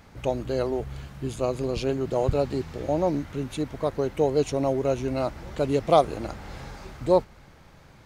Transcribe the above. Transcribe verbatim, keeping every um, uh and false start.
U tom delu izrazila želju da odradi po onom principu kako je to već ona urađena kad je pravljena. Dok